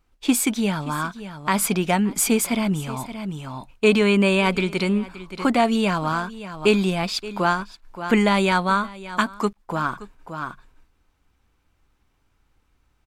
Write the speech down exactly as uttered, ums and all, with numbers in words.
히스기야와 아스리감 세 사람이요 에료에네의 아들들은 호다위야와 엘리야십과 블라야와 악굽과